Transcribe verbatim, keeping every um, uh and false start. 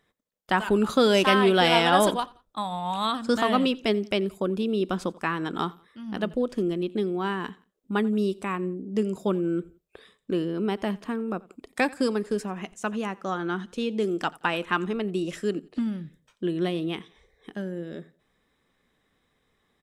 จะคุ้นเคยกันอยู่แล้วอ๋อคือเขาก็มีเป็นเป็นคนที่มีประสบการณ์อ่ะเนาะแล้วจะพูดถึงกันนิดนึงว่ามันมีการดึงคนหรือแม้แต่ทั้งแบบก็คือมันคือทรัพยากรเนาะที่ดึงกลับไปทำให้มันดีขึ้นหรืออะไรอย่างเงี้ยเออ